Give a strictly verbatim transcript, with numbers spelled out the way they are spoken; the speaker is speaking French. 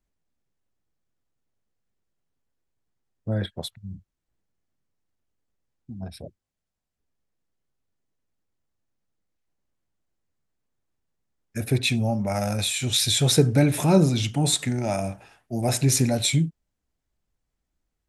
Ouais, je pense. Ouais, ça- Effectivement, bah, sur, c'est sur cette belle phrase, je pense que, euh, on va se laisser là-dessus.